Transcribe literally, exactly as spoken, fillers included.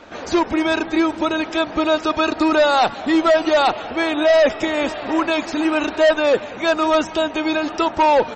Su primer triunfo en el Campeonato Apertura. Y vaya, Velázquez, un ex Libertad, ganó bastante bien el topo.